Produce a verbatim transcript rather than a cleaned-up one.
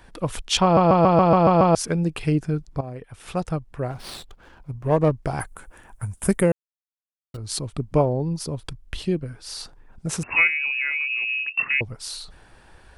of charts indicated by a flatter breast, a broader back, and thicker of the bones of the pubis. This is pelvis.